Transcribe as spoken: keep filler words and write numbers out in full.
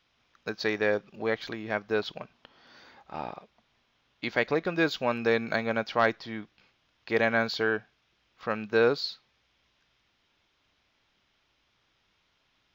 let's say that we actually have this one. Uh, if I click on this one, then I'm gonna try to get an answer from this.